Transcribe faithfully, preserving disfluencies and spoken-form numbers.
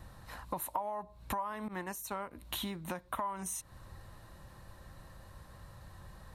of our Prime Minister keep the currency